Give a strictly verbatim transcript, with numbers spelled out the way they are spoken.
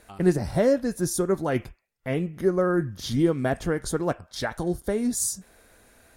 And his head is this sort of like angular, geometric, sort of like jackal face.